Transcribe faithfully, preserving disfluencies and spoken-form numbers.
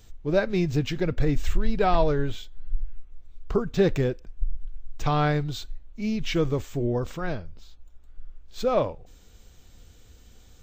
Well, that means that you're going to pay three dollars per ticket times each of the four friends. So